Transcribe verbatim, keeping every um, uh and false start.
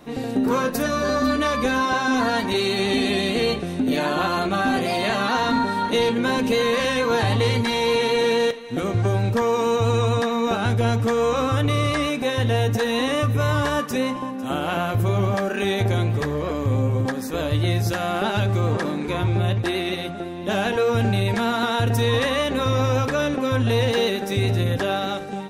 كوتو نغاني يا مريم علمك ولني لبنكو واغاكوني غلطفات افوريكنكو سويساكو غمدي دالوني مارتينو غلغلتي جدا